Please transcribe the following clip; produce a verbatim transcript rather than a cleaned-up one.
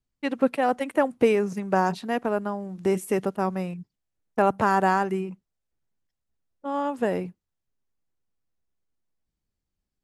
Porque ela tem que ter um peso embaixo, né? Pra ela não descer totalmente. Pra ela parar ali. Ó, velho.